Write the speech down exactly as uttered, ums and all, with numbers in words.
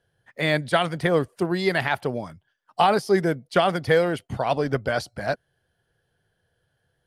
and Jonathan Taylor three and a half to one. Honestly, the Jonathan Taylor is probably the best bet.